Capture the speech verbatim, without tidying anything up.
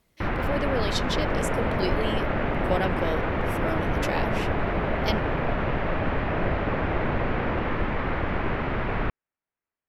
before the relationship is completely, quote-unquote, thrown in the trash. And